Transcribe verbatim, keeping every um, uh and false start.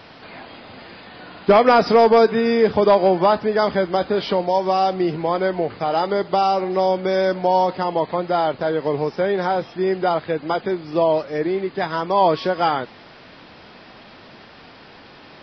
جناب نصرآبادی، خدا قوت میگم خدمت شما و میهمان محترم برنامه. ما کماکان در طریق الحسین هستیم در خدمت زائرینی که همه عاشقند